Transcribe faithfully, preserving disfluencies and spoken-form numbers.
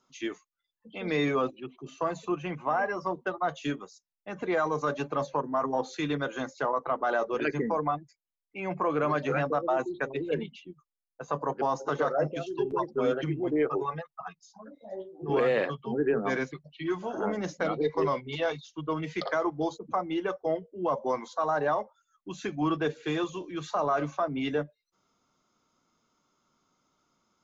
Em meio às discussões surgem várias alternativas, entre elas a de transformar o auxílio emergencial a trabalhadores informais em um programa de renda básica definitivo. Essa proposta já conquistou o apoio de muitos parlamentares. No âmbito do Poder Executivo, o Ministério da Economia estuda unificar o Bolsa Família com o abono salarial, o seguro defeso e o salário família.